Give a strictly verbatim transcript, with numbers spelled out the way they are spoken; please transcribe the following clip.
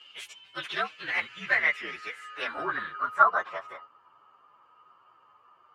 Ich glaube an ein übernatürliches, Dämonen- und Zauberkräfte.